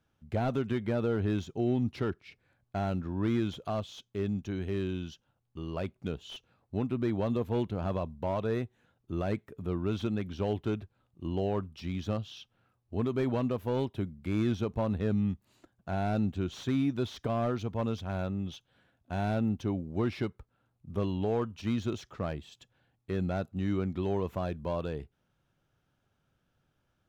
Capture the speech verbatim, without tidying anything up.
gather together his own church, and raise us into his likeness. Won't it be wonderful to have a body like the risen, exalted Lord Jesus? Won't it be wonderful to gaze upon him and to see the scars upon his hands and to worship the Lord Jesus Christ in that new and glorified body?